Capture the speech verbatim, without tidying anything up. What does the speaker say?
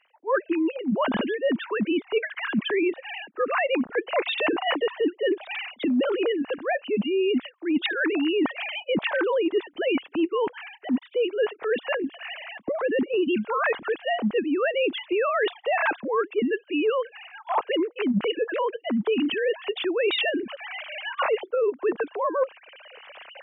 working in one hundred twenty-six countries, providing protection and assistance to millions of refugees, returnees, internally displaced people, and stateless persons. More than eighty-five percent of U N H C R staff work in the field, often in difficult and dangerous situations. I spoke with the former